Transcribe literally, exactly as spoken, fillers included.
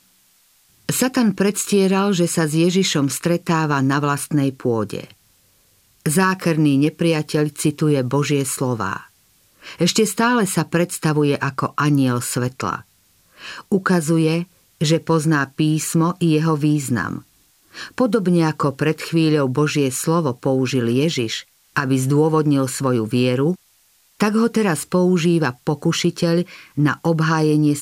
Satan predstieral, že sa s Ježišom stretáva na vlastnej pôde. Zákerný nepriateľ cituje Božie slová. Ešte stále sa predstavuje ako anjel svetla. Ukazuje, že pozná písmo i jeho význam. Podobne ako pred chvíľou Božie slovo použil Ježiš, aby zdôvodnil svoju vieru, tak ho teraz používa pokušiteľ na obhájenie